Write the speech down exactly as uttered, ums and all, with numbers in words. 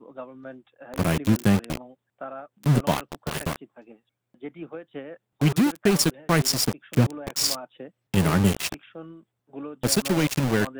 government But I do think the bottom we do face a crisis of justice in our nation. A situation where